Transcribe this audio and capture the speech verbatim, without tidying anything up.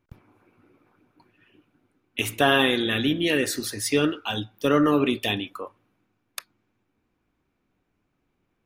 Está en la línea de sucesión al trono británico.